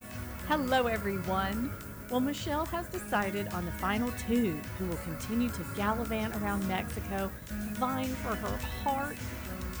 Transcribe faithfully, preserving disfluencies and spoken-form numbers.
Hello everyone! Well, Michelle has decided on the final two who will continue to gallivant around Mexico, vying for her heart